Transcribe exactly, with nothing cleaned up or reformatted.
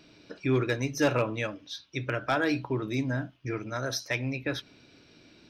i organitza reunions, i prepara i coordina jornades tècniques.